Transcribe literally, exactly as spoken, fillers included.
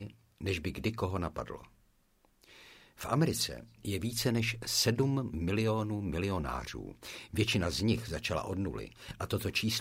než by kdy koho napadlo. V Americe je více než sedm milionů milionářů. Většina z nich začala od nuly a toto číslo